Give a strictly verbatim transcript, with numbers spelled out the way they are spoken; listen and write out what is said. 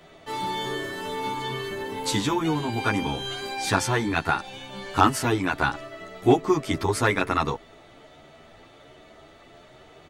地上用の他にも車載型、艦載型、航空機搭載型など